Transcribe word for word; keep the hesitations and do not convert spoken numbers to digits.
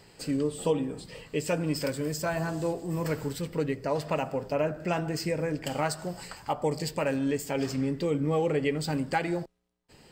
sólidos. Esta administración está dejando unos recursos proyectados para aportar al plan de cierre del Carrasco, aportes para el establecimiento del nuevo relleno sanitario.